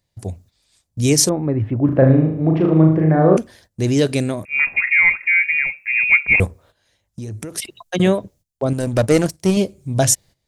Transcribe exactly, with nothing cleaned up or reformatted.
po. Y eso me dificulta a mí mucho como entrenador debido a que no... Y el próximo año, cuando Mbappé no esté, va a ser